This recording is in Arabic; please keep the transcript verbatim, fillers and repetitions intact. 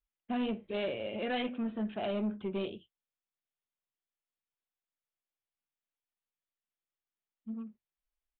طيب، آه، ايه رأيك مثلا في ايام ابتدائي؟ مم.